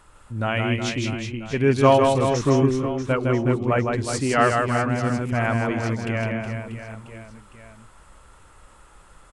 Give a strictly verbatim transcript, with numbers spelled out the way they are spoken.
Naichi, it is also true that we would like to see our friends and families again.